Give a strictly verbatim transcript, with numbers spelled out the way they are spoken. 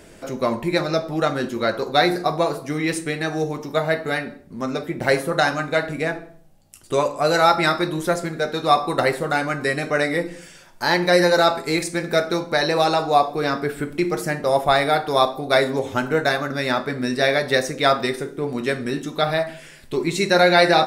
चुका हूँ, ठीक है, मतलब पूरा मिल चुका है। तो गाइज अब जो ये स्पिन है वो हो चुका है ट्वेंट मतलब कि ढाई सौ डायमंड का, ठीक है। तो अगर आप यहाँ पे दूसरा स्पिन करते हो तो आपको ढाई सौ डायमंड देने पड़ेंगे। एंड गाइज अगर आप एक स्पिन करते हो पहले वाला, वो आपको यहाँ पे फिफ्टी परसेंट ऑफ आएगा, तो आपको गाइज वो हंड्रेड डायमंड में यहाँ पे मिल जाएगा, जैसे कि आप देख सकते हो मुझे मिल चुका है। तो इसी तरह गाइज आप